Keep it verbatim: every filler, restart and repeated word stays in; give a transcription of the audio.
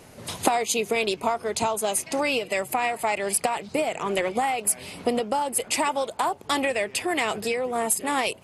Fire Chief Randy Parker tells us three of their firefighters got bit on their legs when the bugs traveled up under their turnout gear last night.